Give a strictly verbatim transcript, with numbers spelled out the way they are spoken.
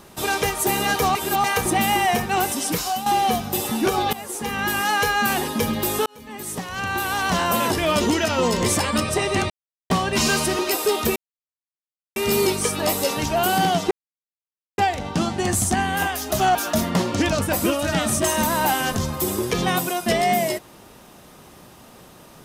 Promesse d'amor que hace nos hicimos comenzar, comenzar. Hola, Seba Jurado. Esa noche de amor y placer que tú viste conmigo. ¿Dónde estás? Y los escuchas. La promesa.